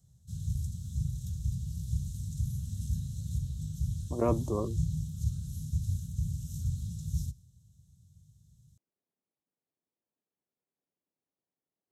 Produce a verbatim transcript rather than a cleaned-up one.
بجد والله.